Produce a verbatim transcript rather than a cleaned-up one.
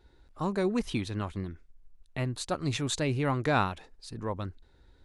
"I'll go with you to Nottingham, and Stuteley shall stay here on guard," said Robin.